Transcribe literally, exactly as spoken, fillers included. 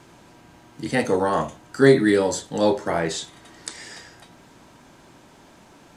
You can't go wrong. Great reels, low price.